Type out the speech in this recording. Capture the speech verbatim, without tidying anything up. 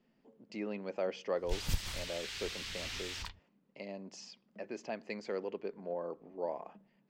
dealing with our struggles and our circumstances. And at this time, things are a little bit more raw.